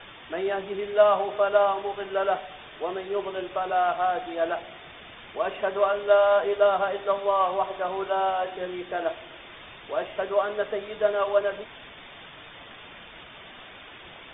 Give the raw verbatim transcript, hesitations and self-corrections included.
من يهده الله فلا مضل له ومن يضلل فلا هادي له، وأشهد أن لا إله إلا الله وحده لا شريك له، وأشهد أن سيدنا ونبينا